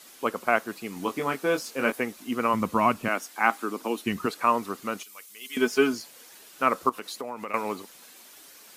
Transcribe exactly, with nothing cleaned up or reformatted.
like a Packer team looking like this. And I think even on the broadcast after the postgame, Chris Collinsworth mentioned like maybe this is not a perfect storm, but I don't know,